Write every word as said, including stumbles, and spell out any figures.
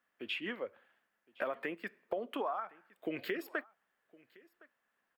efetiva, ela tem que pontuar com que expectativa